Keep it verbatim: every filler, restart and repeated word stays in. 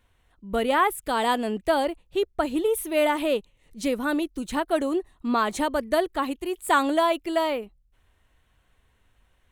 बऱ्याच काळानंतर ही पहिलीच वेळ आहे जेव्हा मी तुझ्याकडून माझ्याबद्दल काहीतरी चांगलं ऐकलंय.